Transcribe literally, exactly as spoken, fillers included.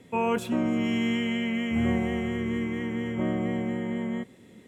情。